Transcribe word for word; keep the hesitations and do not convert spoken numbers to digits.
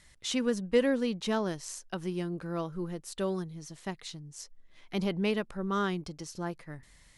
She was bitterly jealous of the young girl who had stolen his affections, and had made up her mind to dislike her.